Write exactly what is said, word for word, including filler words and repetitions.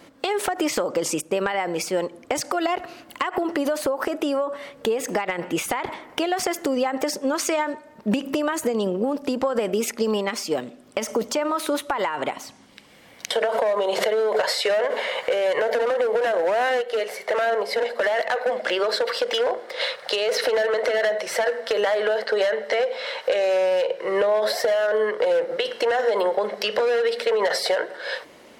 Enfatizó que el sistema de admisión escolar ha cumplido su objetivo, que es garantizar que los estudiantes no sean víctimas de ningún tipo de discriminación. Escuchemos sus palabras. Nosotros como Ministerio de Educación eh, no tenemos ninguna duda de que el sistema de admisión escolar ha cumplido su objetivo, que es finalmente garantizar que la y los estudiantes eh, no sean eh, víctimas de ningún tipo de discriminación.